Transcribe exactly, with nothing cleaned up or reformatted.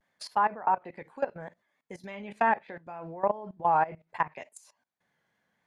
fiber optic equipment is manufactured by Worldwide Packets.